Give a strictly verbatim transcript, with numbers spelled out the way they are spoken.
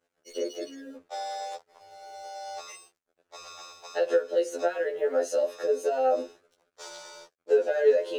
I had to replace the battery in here myself, because, um, the battery that keeps